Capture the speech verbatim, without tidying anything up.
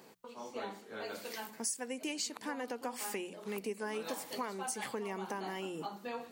Os fyddi di eisiau paned o goffi, wnei di ddweud wrth plant i chwilio amdana i.